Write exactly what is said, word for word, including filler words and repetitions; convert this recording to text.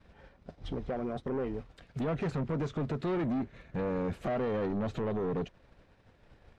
ci mettiamo il nostro meglio. Abbiamo chiesto a un po' di ascoltatori di eh, fare il nostro lavoro.